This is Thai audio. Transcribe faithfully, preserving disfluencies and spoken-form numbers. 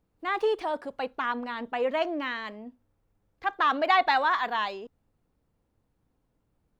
หน้าที่เธอคือไปตามงานไปเร่งงานถ้าตามไม่ได้แปลว่าอะไร